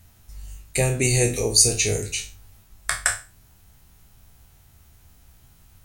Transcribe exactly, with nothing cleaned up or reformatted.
can be head of the church.